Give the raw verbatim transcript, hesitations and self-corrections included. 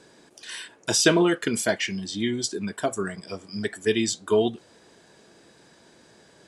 A similar confection is used in the covering of McVitie's Gold.